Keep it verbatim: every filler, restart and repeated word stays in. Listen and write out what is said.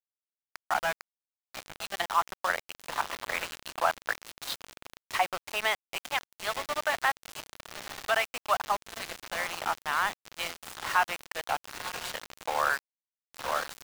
product. Even in Ontraport, I think you have to create a unique web for each type of payment. It can feel a little bit messy, but I think what helps to get clarity on that is having good documentation for stores.